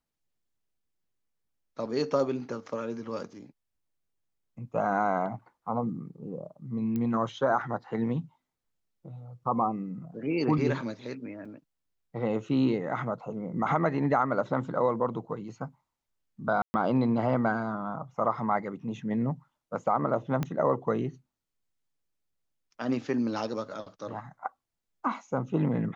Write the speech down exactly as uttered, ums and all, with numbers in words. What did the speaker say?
طب ايه طيب اللي انت بتتفرج عليه دلوقتي؟ انت انا من من عشاق احمد حلمي. آه، طبعا. غير غير كل احمد حلمي يعني. آه، في احمد حلمي، محمد هنيدي عمل افلام في الاول برضو كويسه، ب- مع ان النهايه ما بصراحه ما عجبتنيش منه، بس عمل افلام في الاول كويس. انهي فيلم اللي عجبك اكتر؟ يعني احسن فيلم